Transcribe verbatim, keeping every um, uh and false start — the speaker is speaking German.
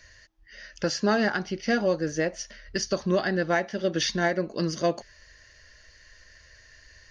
Das neue Antiterrorgesetz ist doch nur eine weitere Beschneidung unserer